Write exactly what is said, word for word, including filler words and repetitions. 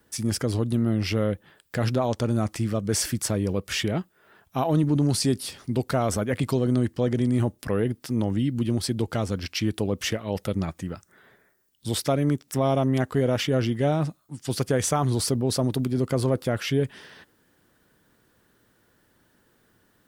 si dneska zhodneme, že každá alternatíva bez Fica je lepšia a oni budú musieť dokázať, akýkoľvek nový Pellegriniho projekt nový, bude musieť dokázať, že či je to lepšia alternatíva. So starými tvárami, ako je Raši a Žiga, v podstate aj sám so sebou sa mu to bude dokazovať ťažšie.